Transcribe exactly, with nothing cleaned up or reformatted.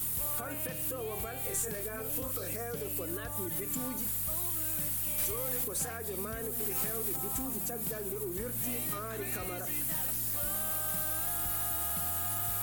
fanfettowo bal e Sénégal ɓurɗo heewde ko natmi bituuji joni ko Sadio Mané ɓuri heewde bituuji caggal nde o wirti Henri Camara